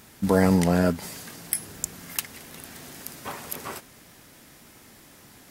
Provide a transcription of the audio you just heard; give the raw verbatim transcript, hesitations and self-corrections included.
brown lab.